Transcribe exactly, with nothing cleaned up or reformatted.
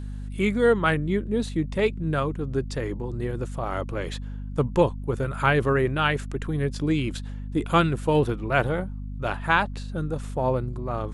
Eager minuteness, you take note of the table near the fireplace, the book with an ivory knife between its leaves, the unfolded letter, the hat, and the fallen glove.